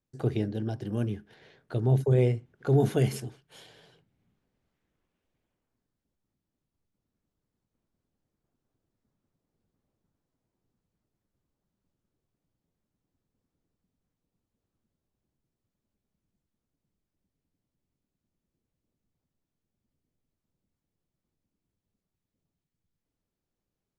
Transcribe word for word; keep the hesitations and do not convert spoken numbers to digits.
escogiendo el matrimonio. ¿Cómo fue, cómo fue eso?